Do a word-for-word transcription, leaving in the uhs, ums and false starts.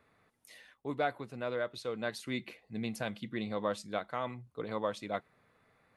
We'll be back with another episode next week. In the meantime, keep reading hail varsity dot com. Go to hail varsity dot com.